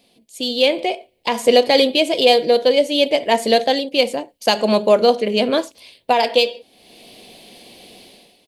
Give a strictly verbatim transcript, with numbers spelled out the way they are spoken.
siguiente hacer la otra limpieza y el otro día siguiente hacer la otra limpieza, o sea, como por dos, tres días más, para que